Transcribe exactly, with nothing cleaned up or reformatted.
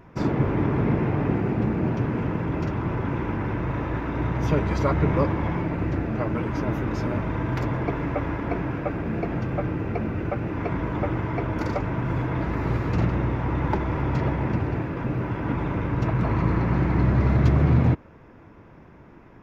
Something just happened, look. Paramedics, I think so.